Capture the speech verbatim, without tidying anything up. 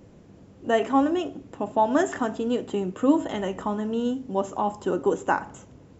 the economic performance continued to improve and the economy was off to a good start